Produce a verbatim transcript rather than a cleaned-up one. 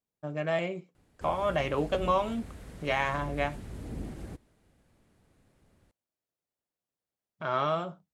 Ở đây có đầy đủ các món gà gà. Ờ.